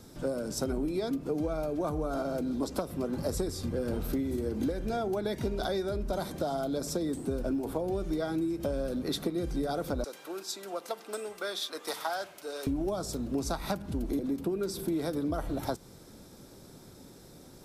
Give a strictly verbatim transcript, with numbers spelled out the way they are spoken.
سنويا وهو المستثمر الأساسي في بلادنا، ولكن أيضا طرحت على السيد المفوض يعني الإشكاليات اللي يعرفها التونسي، وطلبت منه باش الاتحاد يواصل مصاحبته لتونس في هذه المرحلة الحساسة.